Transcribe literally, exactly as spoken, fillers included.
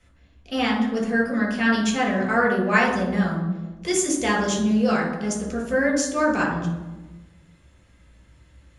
And, with Herkimer County cheddar already widely known, this established New York as the preferred store-bought